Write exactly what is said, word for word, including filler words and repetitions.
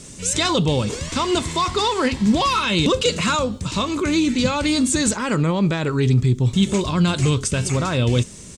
Skeleboy, come the fuck over here. Why? Look at how hungry the audience is. I don't know, I'm bad at reading people. People are not books, that's what I always